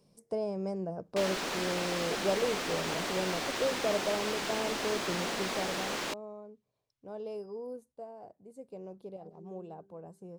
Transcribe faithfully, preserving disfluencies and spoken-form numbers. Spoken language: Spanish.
Tremenda, porque ya le dije, ¿no? Así de, no te puedes estar parando tanto, tienes que usar bastón, no le gusta, dice que no quiere a la mula, por así